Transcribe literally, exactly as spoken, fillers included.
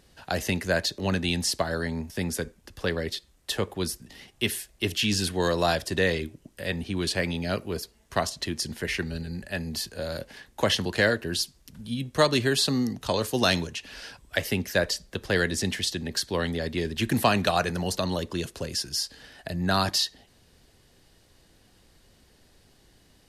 I think that one of the inspiring things that the playwright took was if if Jesus were alive today and he was hanging out with prostitutes and fishermen and, and uh, questionable characters, you'd probably hear some colorful language. I think that the playwright is interested in exploring the idea that you can find God in the most unlikely of places and not